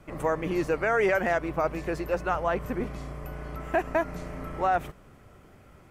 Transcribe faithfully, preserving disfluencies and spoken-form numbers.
For me, he's a very unhappy puppy because he does not like to be left.